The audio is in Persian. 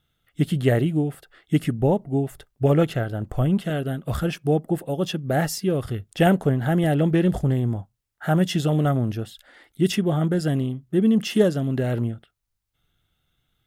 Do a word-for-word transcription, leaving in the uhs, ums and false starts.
یکی گری گفت، یکی باب گفت، بالا کردن پایین کردن، آخرش باب گفت آقا چه بحثی آخه، جمع کنین همین الان بریم خونه ما، همه چیزامون هم اونجاست، یه چی با هم بزنیم ببینیم چی ازمون در میاد.